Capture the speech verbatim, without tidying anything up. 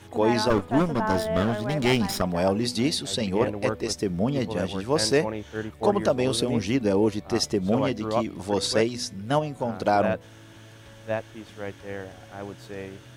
coisa alguma das mãos de ninguém. Samuel lhes disse, o Senhor é testemunha diante de você, como também o seu ungido é hoje testemunha de que vocês não encontraram